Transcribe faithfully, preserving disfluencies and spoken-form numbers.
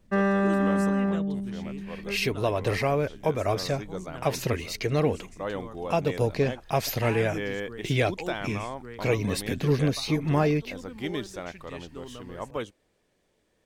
Щоб глава держави обирався австралійським народом. А допоки Австралія, як і країни співдружності, мають